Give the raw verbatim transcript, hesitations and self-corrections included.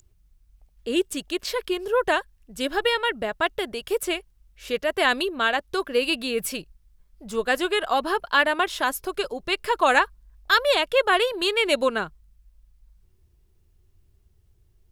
এই চিকিৎসা কেন্দ্রটা যেভাবে আমার ব্যাপারটা দেখেছে সেটাতে আমি মারাত্মক রেগে গিয়েছি। যোগাযোগের অভাব আর আমার স্বাস্থ্যকে উপেক্ষা করা আমি একেবারেই মেনে নেব না।